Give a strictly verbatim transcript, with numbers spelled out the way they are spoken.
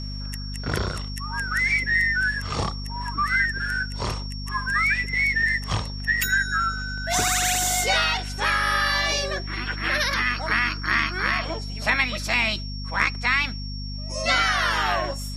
Snack time! Somebody say quack time? No!